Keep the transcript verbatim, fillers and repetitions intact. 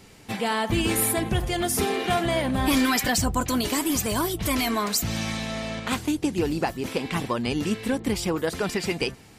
Gadis, el precio no es un problema. En nuestras oportunidades de hoy tenemos aceite de oliva virgen carbón, el litro, tres euros con sesenta y cinco.